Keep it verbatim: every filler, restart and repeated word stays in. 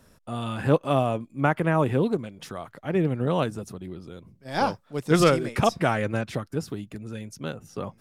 uh, Hil- uh, McAnally Hilgeman truck. I didn't even realize that's what he was in. Yeah, so with there's a teammates. Cup guy in that truck this week in Zane Smith. So